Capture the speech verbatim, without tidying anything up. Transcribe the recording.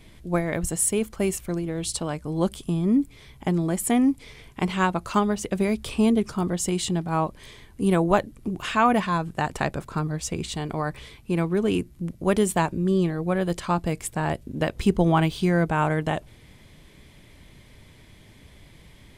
where it was a safe place for leaders to like look in and listen and have a converse, a very candid conversation about, you know, what, how to have that type of conversation, or, you know, really what does that mean, or what are the topics that, that people want to hear about, or that